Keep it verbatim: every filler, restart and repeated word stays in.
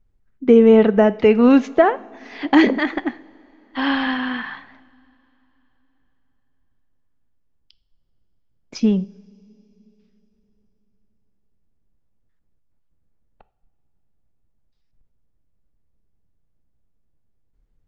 ¿De verdad te gusta? Ah, sí,